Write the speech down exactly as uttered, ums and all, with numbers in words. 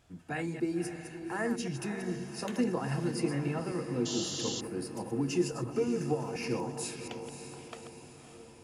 babies, and she's doing something that I haven't seen any other local photographers offer, which is a boudoir shot.